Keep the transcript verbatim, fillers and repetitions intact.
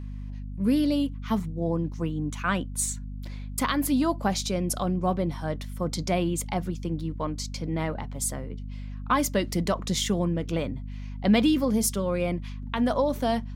really have worn green tights? To answer your questions on Robinhood for today's Everything You Wanted to Know episode, I spoke to Doctor Sean McGlynn, a medieval historian and the author